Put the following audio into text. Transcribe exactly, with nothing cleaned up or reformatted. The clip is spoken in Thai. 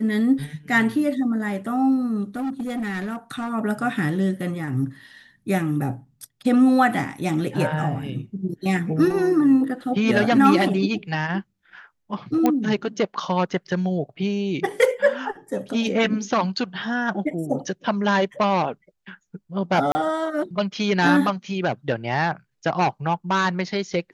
ฉะนั้นอืการที่จะมทำอะไรต้องต้องพิจารณารอบคอบแล้วก็หารือกันอย่างอย่างแบบเข้มงวดอ่ะอย่างละใชเอียดอ่อน่เนี่ยโอ้อืมมันกระทบพี่เยอะแล้วยังมีอันน้องเห็นนี้อีกนะโอ้พูดอืมอะไรก็เจ็บคอเจ็บจมูกพี่ เจ็บตรง พี เอ็ม สองจุดห้าโอ้โหจะทำลายปอดเออแบเบออบางทีนะบางทีแบบเดี๋ยวเนี้ยจะออกนอกบ้านไม่ใช่เช็ค